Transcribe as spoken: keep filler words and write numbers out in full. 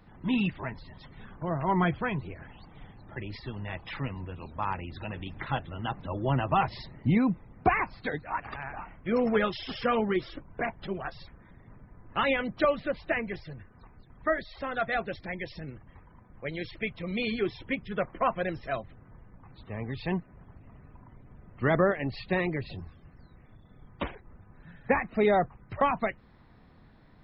Me, for instance, or, or my friend here. Pretty soon that trim little body's going to be cuddling up to one of us. You bastard! You will show respect to us. I am Joseph Stangerson, first son of Elder Stangerson. When you speak to me, you speak to the prophet himself. Stangerson? Drebber and Stangerson. That for your prophet!